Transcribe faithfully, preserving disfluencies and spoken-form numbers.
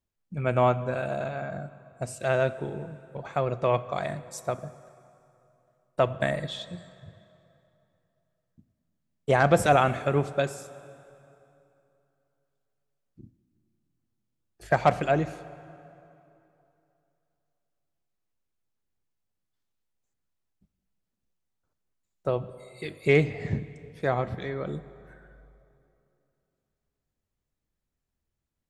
لما نقعد آه، أسألك و- وأحاول أتوقع يعني استبعد. طب ماشي. يعني بسأل عن حروف بس. في حرف الألف. طب إيه؟ في حرف إيه ولا؟